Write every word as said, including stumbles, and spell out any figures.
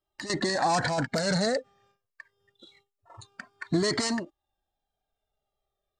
के, के आठ आठ पैर है, लेकिन